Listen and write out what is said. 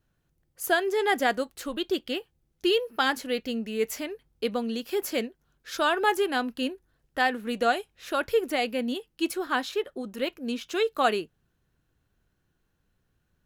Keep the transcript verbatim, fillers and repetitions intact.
সঞ্জনা যাদব ছবিটিকে তিন পাঁচ রেটিং দিয়েছেন এবং লিখেছেন, শর্মা যে নমকিন তার হৃদয়ে সঠিক জায়গা নিয়ে কিছু হাসির উদ্রেক নিশ্চয়ই করে।